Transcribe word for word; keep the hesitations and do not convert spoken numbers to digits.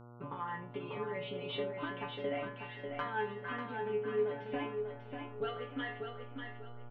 on the Immigration Nation podcast today. Um, kind of, do you have anything you'd like to say? Well, it's my, well, it's my, well,